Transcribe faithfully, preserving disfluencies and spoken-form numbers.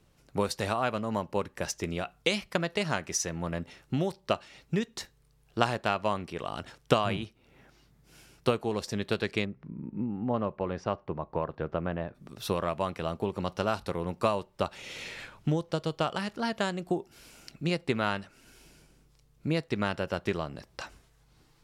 voisi tehdä aivan oman podcastin ja ehkä me tehdäänkin semmoinen, mutta nyt lähdetään vankilaan tai hmm. toi kuulosti nyt jotenkin Monopolin sattumakortilta, menee suoraan vankilaan kulkematta lähtöruudun kautta, mutta tota, lähdetään niin kuin miettimään, miettimään tätä tilannetta.